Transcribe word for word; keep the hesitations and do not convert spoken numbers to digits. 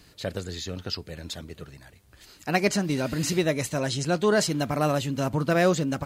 certes decisions que superen l'àmbit ordinari. En aquest sentit, al principi d'aquesta legislatura, si hem de parlar de la Junta de Portaveus, hem de